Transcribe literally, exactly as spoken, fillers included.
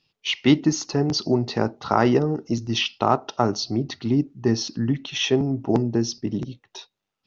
Spätestens unter Trajan ist die Stadt als Mitglied des Lykischen Bundes belegt.